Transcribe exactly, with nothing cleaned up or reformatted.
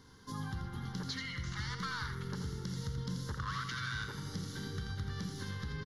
Team, fall back. Roger that.